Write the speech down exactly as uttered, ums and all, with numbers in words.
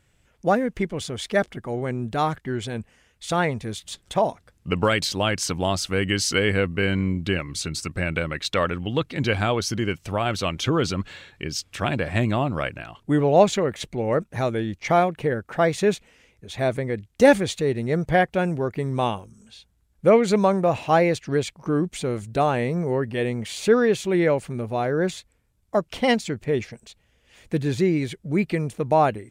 Why are people so skeptical when doctors and scientists talk? The bright lights of Las Vegas, they have been dim since the pandemic started. We'll look into how a city that thrives on tourism is trying to hang on right now. We will also explore how the child care crisis is having a devastating impact on working moms. Those among the highest risk groups of dying or getting seriously ill from the virus are cancer patients. The disease weakens the body,